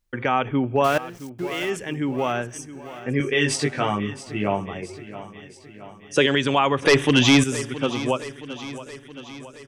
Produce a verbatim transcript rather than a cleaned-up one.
God who was, who is, and who was, and who is to come, the Almighty. Second reason why we're faithful to Jesus is because of what